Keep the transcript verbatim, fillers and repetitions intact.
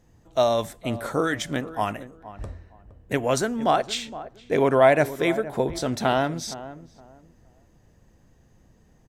of encouragement on it. It wasn't much. They would write a favorite quote sometimes.